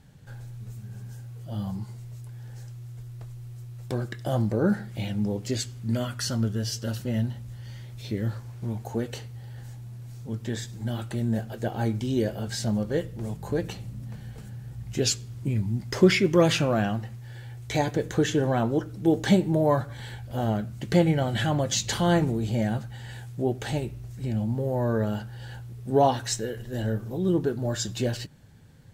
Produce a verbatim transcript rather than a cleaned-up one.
um, burnt umber, and we'll just knock some of this stuff in here real quick. We'll just knock in the, the idea of some of it real quick. Just you push your brush around, tap it, push it around. We'll, we'll paint more, uh, depending on how much time we have, we'll paint, you know, more uh, rocks that, that are a little bit more suggestive.